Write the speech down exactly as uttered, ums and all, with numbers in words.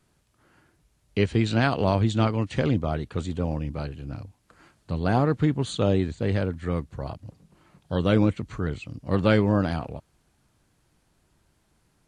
If he's an outlaw, he's not going to tell anybody because he don't want anybody to know. The louder people say that they had a drug problem, or they went to prison, or they were an outlaw,